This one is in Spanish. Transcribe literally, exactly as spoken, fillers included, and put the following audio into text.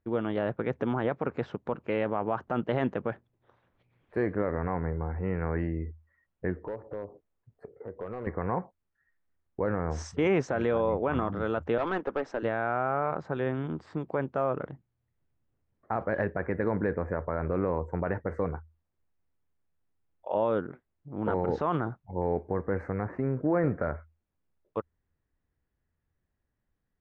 Y bueno, ya después que estemos allá, porque eso, porque va bastante gente, pues. Sí, claro, no, me imagino. Y el costo económico, ¿no? Bueno, Sí, ni tan salió, bueno, económico. relativamente, pues salía, salió en cincuenta dólares. Ah, pe- el paquete completo, o sea, pagándolo, son varias personas. O una O, persona. o por persona cincuenta.